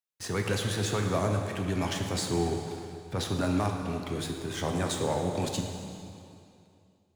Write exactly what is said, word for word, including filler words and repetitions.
C'est vrai que l'association avec Varane a plutôt bien marché face au, face au Danemark, donc euh, cette charnière sera reconstituée.